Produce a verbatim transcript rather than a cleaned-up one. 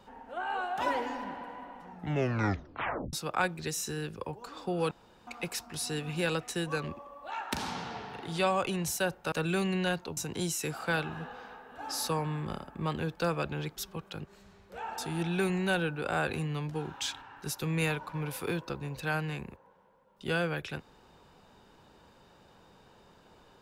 Många. Så aggressiv och hård, explosiv hela tiden. Jag har insett att det är lugnet och sen i sig själv som man utövar den rikssporten. Så ju lugnare du är inombords, desto mer kommer du få ut av din träning. Jag är verkligen